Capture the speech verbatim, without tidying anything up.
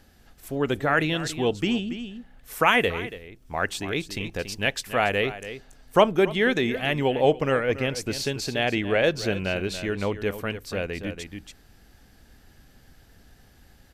for the Guardians will be Friday, March the eighteenth. That's next Friday. From Goodyear, the annual opener against the Cincinnati Reds, and uh, this year no different. Uh, they do